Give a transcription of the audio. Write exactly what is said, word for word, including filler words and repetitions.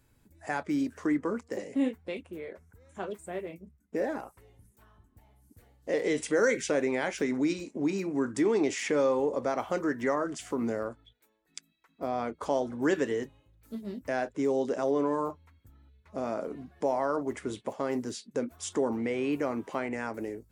Happy pre-birthday. Thank you. How exciting. Yeah. It's very exciting, actually. We we were doing a show about one hundred yards from there uh, called Riveted mm-hmm. at the old Eleanor uh, bar, which was behind this, the store Made on Pine Avenue.